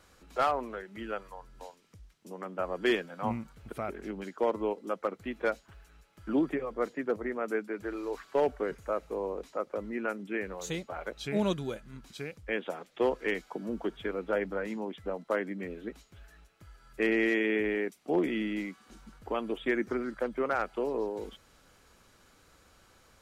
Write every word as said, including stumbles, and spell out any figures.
down il Milan non, non, non andava bene, no? Mm, io mi ricordo la partita, l'ultima partita prima de, de, dello stop è, stato, è stata Milan-Genoa, sì, mi pare. Sì. uno due. Sì. Esatto, e comunque c'era già Ibrahimovic da un paio di mesi. E poi quando si è ripreso il campionato